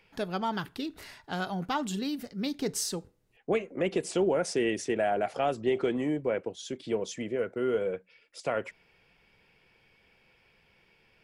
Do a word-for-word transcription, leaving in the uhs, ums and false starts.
t'a vraiment marqué. Euh, on parle du livre « Make it so ». Oui, « Make it so hein, », c'est, c'est la, la phrase bien connue ben, pour ceux qui ont suivi un peu euh, Star Trek.